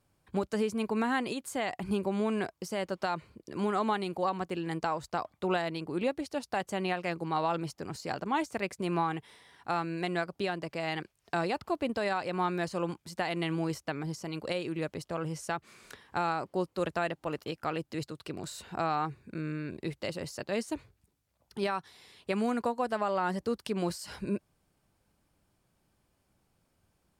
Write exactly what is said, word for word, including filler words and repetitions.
Mutta siis niin kuin mähän itse, niin kuin mun, se, tota, mun oma niin kuin ammatillinen tausta tulee niin kuin yliopistosta, että sen jälkeen kun mä oon valmistunut sieltä maisteriksi, niin mä oon äm, mennyt aika pian tekemään ä, jatko-opintoja ja mä oon myös ollut sitä ennen muissa tämmöisissä niin kuin ei-yliopistollisissa ä, kulttuuri- ja taidepolitiikkaan liittyvissä tutkimusyhteisöissä töissä. Ja, ja mun koko tavallaan se tutkimus